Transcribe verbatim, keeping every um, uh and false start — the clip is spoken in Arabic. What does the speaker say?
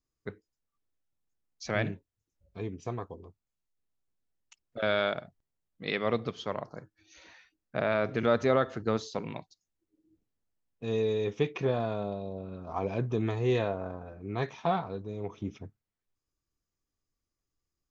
امم. سامعني؟ ايوه بسمعك والله. آه. إيه، برد بسرعة طيب. آه دلوقتي ايه رأيك في جواز الصالونات؟ إيه فكرة. على قد ما هي ناجحة على قد ما هي مخيفة.